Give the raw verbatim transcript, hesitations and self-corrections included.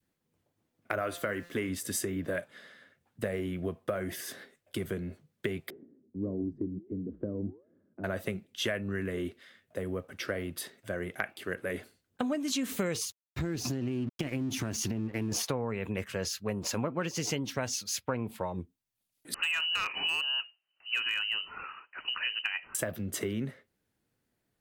And I was very pleased to see that they were both given big roles in, in the film. And I think generally they were portrayed very accurately. And when did you first personally get interested in, in the story of Nicholas Winton? Where, where does this interest spring from? seventeen.